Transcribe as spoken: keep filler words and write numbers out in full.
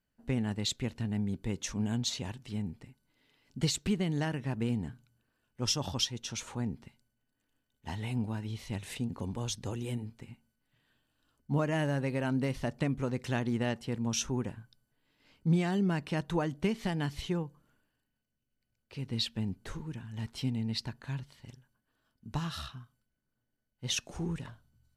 pena despiertan en mi pecho una ansia ardiente, despiden larga vena, los ojos hechos fuente, la lengua dice al fin con voz doliente: morada de grandeza, templo de claridad y hermosura, mi alma que a tu alteza nació, qué desventura la tiene en esta cárcel, baja, escura.